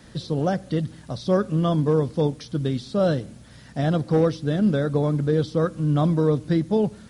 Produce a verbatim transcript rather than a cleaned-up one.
selected a certain number of folks to be saved. And of course then there are going to be a certain number of people